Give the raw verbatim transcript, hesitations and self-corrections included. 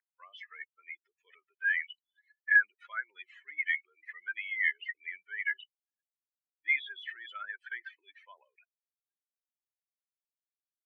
prostrate beneath the foot of the Danes, and finally freed England for many years from the invaders. These histories I have faithfully followed.